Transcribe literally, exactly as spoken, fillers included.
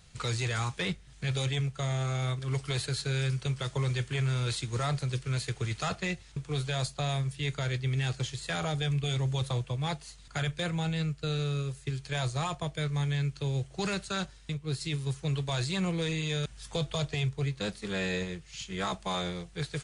încălzirea apei. Ne dorim ca lucrurile să se întâmple acolo în deplină siguranță, în deplină securitate. În plus de asta, în fiecare dimineață și seara avem doi roboți automați care permanent filtrează apa, permanent o curăță, inclusiv fundul bazinului, scot toate impuritățile și apa este